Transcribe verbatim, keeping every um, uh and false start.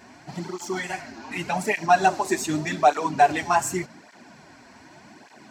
En ruso era, necesitamos tener más la posesión del balón, darle más